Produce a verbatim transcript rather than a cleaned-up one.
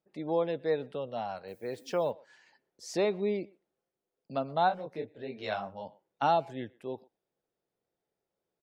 ti vuole perdonare, perciò segui man mano che preghiamo, apri il tuo